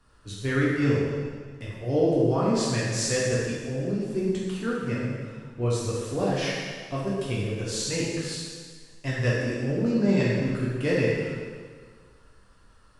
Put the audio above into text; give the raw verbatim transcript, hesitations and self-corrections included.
was very ill, and all the wise men said that the only thing to cure him was the flesh of the king of the snakes, and that the only man who could get it